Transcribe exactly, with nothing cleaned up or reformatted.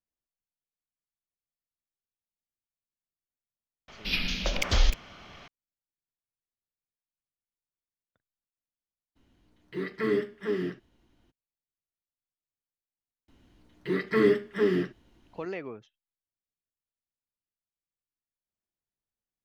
Con Legos.